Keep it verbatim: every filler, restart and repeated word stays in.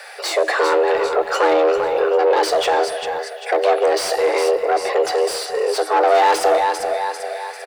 to come and proclaim um, the message of forgiveness and repentance. So Father, we ask that